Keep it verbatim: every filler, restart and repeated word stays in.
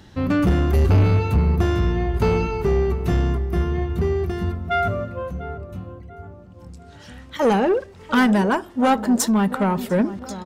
Hello, I'm Ella. Welcome to my craft room.